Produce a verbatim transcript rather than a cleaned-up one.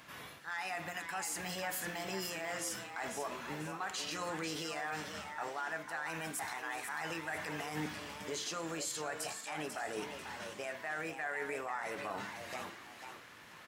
Hi, I've been a customer here for many years. I bought much jewelry here, a lot of diamonds, and I highly recommend this jewelry store to anybody. They're very, very reliable. Thank you.